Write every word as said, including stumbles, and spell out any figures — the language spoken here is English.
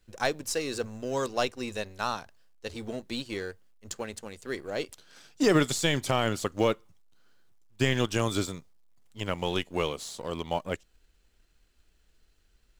I would say is a more likely than not that he won't be here in twenty twenty-three, right? Yeah, but at the same time, it's like what Daniel Jones isn't, you know, Malik Willis or Lamar. Like,